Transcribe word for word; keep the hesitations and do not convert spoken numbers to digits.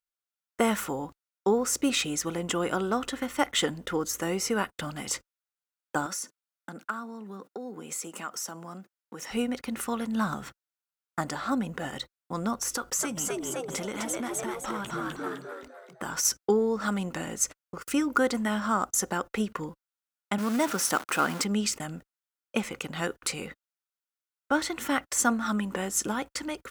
Therefore, all species will enjoy a lot of affection towards those who act on it. Thus, an owl will always seek out someone with whom it can fall in love, and a hummingbird will not stop singing, stop singing until it has met their partner. Thus, all hummingbirds will feel good in their hearts about people and will never stop trying to meet them, if it can hope to. But in fact, some hummingbirds like to make